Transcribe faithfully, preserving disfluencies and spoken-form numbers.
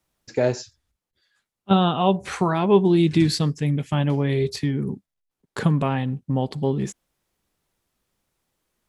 guys? Uh, I'll probably do something to find a way to combine multiple of these